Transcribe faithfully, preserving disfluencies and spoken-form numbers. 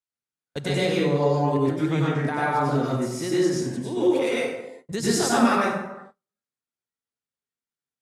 a decade along with three hundred thousand of its citizens. Okay, this is somehow like